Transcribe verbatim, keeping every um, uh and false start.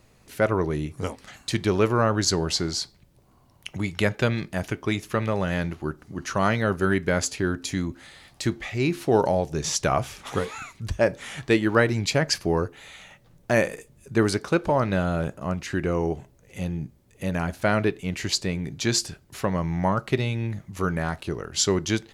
federally no. to deliver our resources. We get them ethically from the land. We're we're trying our very best here to to pay for all this stuff right. that that you're writing checks for. Uh, there was a clip on uh, on Trudeau, and and I found it interesting just from a marketing vernacular. So just